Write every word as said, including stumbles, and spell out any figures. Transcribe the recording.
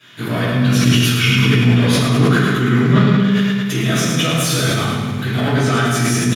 Geweihten das Licht zwischen Bremen und Osnabrück gelungen, den ersten Platz zu erlangen. Genauer gesagt, sie sind